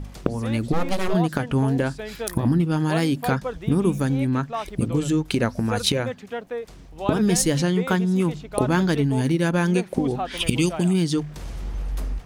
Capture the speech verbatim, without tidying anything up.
olwo ne gwogeramu ne Katonda wamu ne bamalayika n'oluvannyuma ne guzuukira ku makya. Wammese yasanyuka nnyo kubanga lino yalirabanga ekkubo ery'okunyweza